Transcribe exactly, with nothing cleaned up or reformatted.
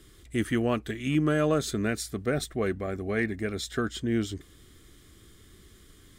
If you want to email us, and that's the best way, by the way, to get us church news